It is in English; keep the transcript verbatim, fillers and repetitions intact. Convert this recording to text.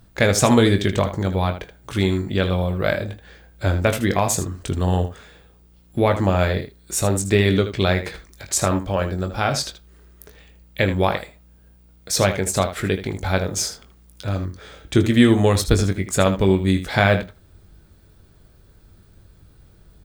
kind of summary that you're talking about, green, yellow, or red. And that would be awesome to know what my son's day looked like at some point in the past and why, so I can start predicting patterns. Um, to give you a more specific example, we've had